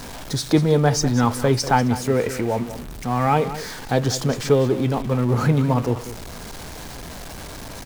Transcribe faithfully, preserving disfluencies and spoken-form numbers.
just give me a message and I'll FaceTime you through it if you want. Alright, uh, just to make sure that you're not going to ruin your model.